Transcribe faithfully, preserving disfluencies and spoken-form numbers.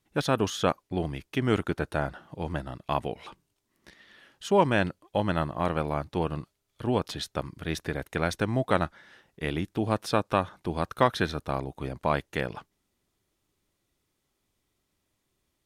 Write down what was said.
ja sadussa lumikki myrkytetään omenan avulla. Suomeen omenan arvellaan tuodun Ruotsista ristiretkeläisten mukana, eli tuhatsata–tuhatkaksisataa lukujen paikkeilla.